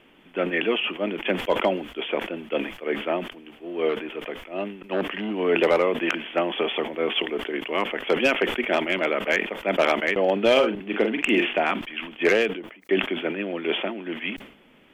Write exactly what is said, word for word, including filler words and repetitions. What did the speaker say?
données-là, souvent, ne tiennent pas compte de certaines données. Par exemple, au niveau euh, des Autochtones, non plus euh, la valeur des résidences euh, secondaires sur le territoire. Fait que ça vient affecter quand même à la baisse certains paramètres. On a une économie qui est stable, puis je vous dirais, depuis quelques années, on le sent, on le vit.